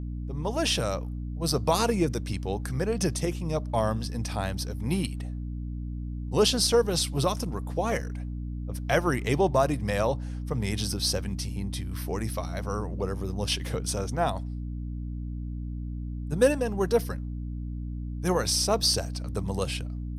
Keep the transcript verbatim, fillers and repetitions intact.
The militia was a body of the people committed to taking up arms in times of need. Militia service was often required of every able-bodied male from the ages of seventeen to forty-five, or whatever the militia code says now. The Minutemen were different. They were a subset of the militia,